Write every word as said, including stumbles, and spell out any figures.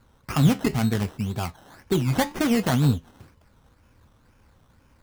강력히 반대를 했습니다. 또 이사철 회장이